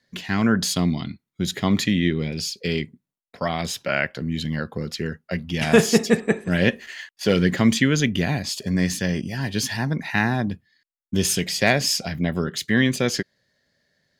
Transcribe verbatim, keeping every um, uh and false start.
encountered someone who's come to you as a prospect, I'm using air quotes here, a guest, right? So they come to you as a guest and they say, yeah, I just haven't had this success. I've never experienced that.